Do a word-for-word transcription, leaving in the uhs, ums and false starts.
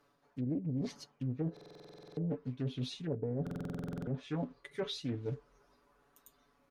Il existe une version de ce syllabaire, version cursive.